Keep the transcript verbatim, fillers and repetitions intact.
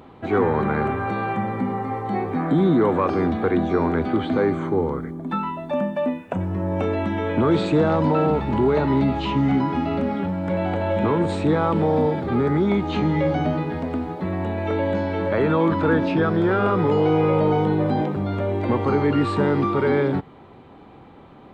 Io vado in prigione, tu stai fuori. Noi siamo due amici, non siamo nemici, e inoltre ci amiamo, ma prevedi sempre